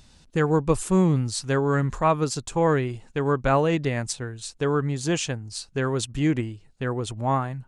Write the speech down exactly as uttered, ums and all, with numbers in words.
There were buffoons, there were improvisatori, there were ballet dancers, there were musicians, there was beauty, there was wine.